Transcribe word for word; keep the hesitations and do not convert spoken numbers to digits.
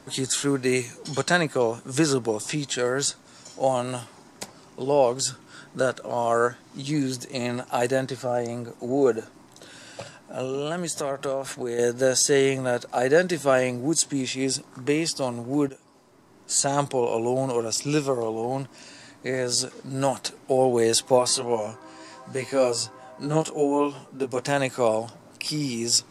Walk you through the botanical visible features on logs that are used in identifying wood. Uh, let me start off with uh, saying that identifying wood species based on wood sample alone or a sliver alone is not always possible, because not all the botanical keys